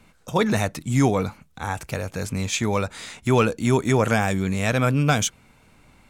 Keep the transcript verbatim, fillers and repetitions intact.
Hogy lehet jól átkeretezni és jól, jól, jól, jól ráülni erre, mert nagyon